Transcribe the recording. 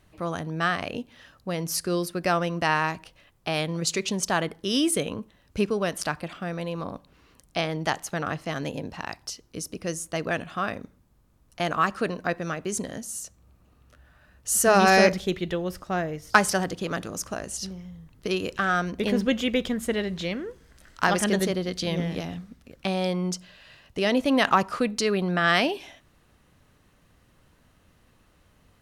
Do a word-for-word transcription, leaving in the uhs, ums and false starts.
April and May, when schools were going back and restrictions started easing, people weren't stuck at home anymore. And that's when I found the impact, is because they weren't at home and I couldn't open my business. So you still had to keep your doors closed. I still had to keep my doors closed. Yeah. The, um, because in, would you be considered a gym? I like was considered the, a gym, yeah. yeah. And the only thing that I could do in May